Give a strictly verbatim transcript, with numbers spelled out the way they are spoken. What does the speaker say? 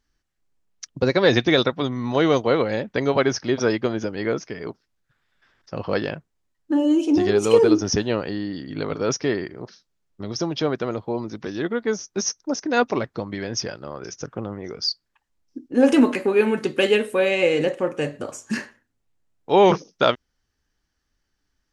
Pues déjame decirte que el repo es muy buen juego, ¿eh? Tengo varios clips ahí con mis amigos que uf, son joya. No, yo dije, Si no, quieres es que luego te los enseño. Y, la verdad es que uf, me gusta mucho a mí también los juegos multiplayer. Yo creo que es, es más que nada por la convivencia, ¿no? De estar con amigos. el último que jugué en multiplayer fue Left four Dead dos. Uf,